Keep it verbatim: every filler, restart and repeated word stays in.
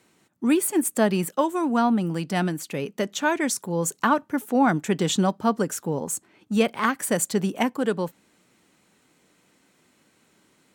Recent studies overwhelmingly demonstrate that charter schools outperform traditional public schools, yet access to the equitable